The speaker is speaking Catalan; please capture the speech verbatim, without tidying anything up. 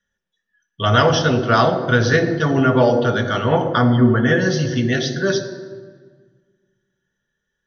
La nau central presenta una volta de canó amb llumeneres i finestres.